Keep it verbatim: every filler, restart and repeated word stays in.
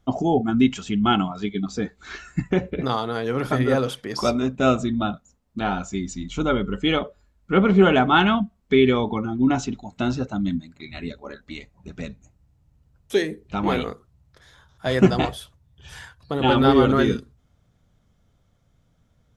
No juego, me han dicho, sin manos, así que no sé. No, no, yo preferiría Cuando, los pies. cuando he estado sin manos. Nada, sí, sí. Yo también prefiero. Pero yo prefiero la mano, pero con algunas circunstancias también me inclinaría por el pie. Depende. Sí, Estamos ahí. bueno, ahí andamos. Bueno, pues Nada, nada, muy divertido. Manuel,